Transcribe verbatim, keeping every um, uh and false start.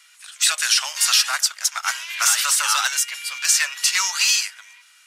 Ich glaube, wir schauen uns das Schlagzeug erstmal an, was, was da so alles gibt. So ein bisschen Theorie.